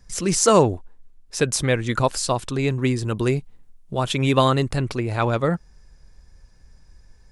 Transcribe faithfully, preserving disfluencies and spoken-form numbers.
"Precisely so," said Smerdyakov softly and reasonably, watching Ivan intently, however.